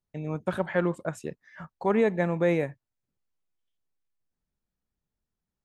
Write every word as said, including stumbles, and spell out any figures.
يعني منتخب حلو في آسيا. كوريا الجنوبية.